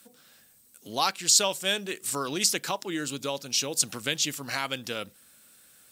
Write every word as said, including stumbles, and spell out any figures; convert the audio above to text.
lock yourself in for at least a couple years with Dalton Schultz and prevent you from having to